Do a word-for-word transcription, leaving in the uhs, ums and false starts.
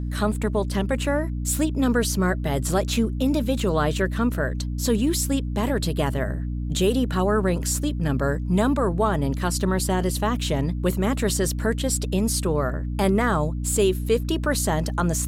Comfortable temperature? Sleep Number Smart Beds let you individualize your comfort so you sleep better together. J D Power ranks Sleep Number number one in customer satisfaction with mattresses purchased in-store. And now, save fifty percent on the